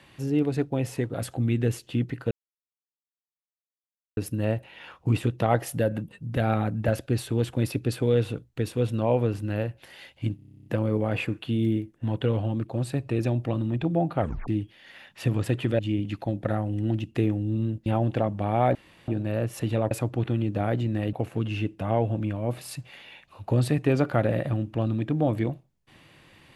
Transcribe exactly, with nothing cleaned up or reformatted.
e você conhecer as comidas típicas, né? Os sotaques da, da, das pessoas, conhecer pessoas, pessoas novas, né? Então eu acho que o motorhome com certeza é um plano muito bom, cara. Se, se você tiver de, de comprar um, de ter um, ganhar um trabalho, né? Seja lá essa oportunidade, né? Qual for digital, home office, com certeza, cara, é, é um plano muito bom, viu?